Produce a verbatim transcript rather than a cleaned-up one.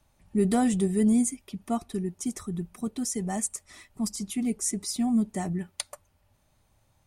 Le doge de Venise, qui porte le titre de protosébaste, constitue l'exception notable.